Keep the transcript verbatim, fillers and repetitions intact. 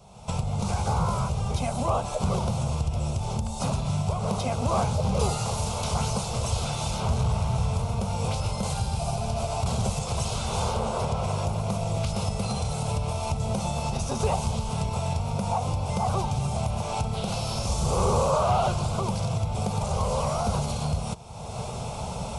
Can't run! Can't run! This is it!